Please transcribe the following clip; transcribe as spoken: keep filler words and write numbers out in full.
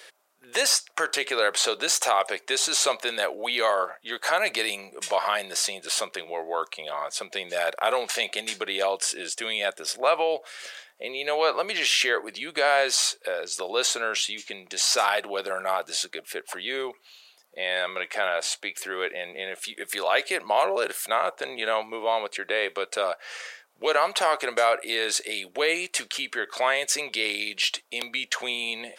This particular episode, this topic, this is something that we are, you're kind of getting behind the scenes of something we're working on, something that I don't think anybody else is doing at this level. And you know what? Let me just share it with you guys as the listeners so you can decide whether or not this is a good fit for you. And I'm going to kind of speak through it. And, and if you if you like it, model it. If not, then, you know, move on with your day. But uh, what I'm talking about is a way to keep your clients engaged in between